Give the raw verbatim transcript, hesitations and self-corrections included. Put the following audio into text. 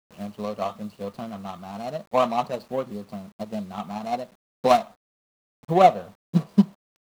Angelo Dawkins heel turn, I'm not mad at it. Or a Montez Ford heel turn, again, not mad at it. But whoever,